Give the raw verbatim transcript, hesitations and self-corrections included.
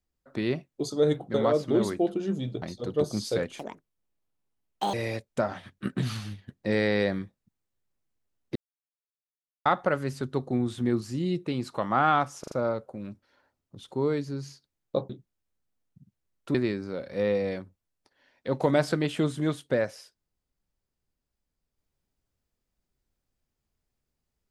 P, você vai meu recuperar máximo é dois oito. pontos de vida. Ah, Você então vai eu pra tô com sete. sete. É, tá. É, dá pra ver se eu tô com os meus itens, com a massa, com as coisas. Tá. Tu- Beleza. É, eu começo a mexer os meus pés.